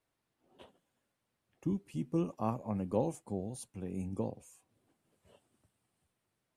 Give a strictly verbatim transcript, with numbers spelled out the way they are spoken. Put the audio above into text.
Two people are on a golf course playing golf.